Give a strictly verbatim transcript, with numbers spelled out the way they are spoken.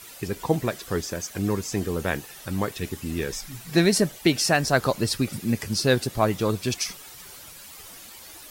is a complex process and not a single event, and might take a few years. There is a big sense I got this week in the Conservative Party, George, of just tr-